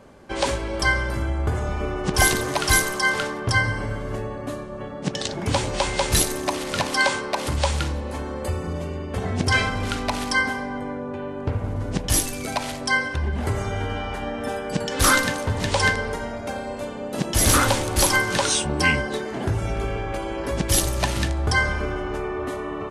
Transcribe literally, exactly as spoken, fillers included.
Sweet.